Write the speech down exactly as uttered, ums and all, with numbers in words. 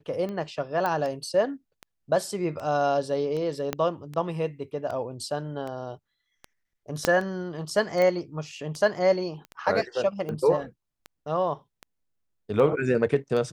كأنك شغال على انسان، بس بيبقى زي ايه، زي دامي هيد كده، او انسان انسان انسان آلي، مش انسان آلي، حاجة تقريبا شبه اللي هو الانسان. اه. اللي هو بيبقى زي ماكيت مثلا.